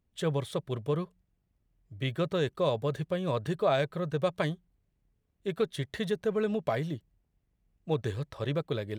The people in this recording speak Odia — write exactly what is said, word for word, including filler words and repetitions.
ପାଞ୍ଚ ବର୍ଷ ପୂର୍ବରୁ ବିଗତ ଏକ ଅବଧି ପାଇଁ ଅଧିକ ଆୟକର ଦେବା ପାଇଁ ଏକ ଚିଠି ଯେତେବେଳେ ମୁଁ ପାଇଲି, ମୋ ଦେହ ଥରିବାକୁ ଲାଗିଲା।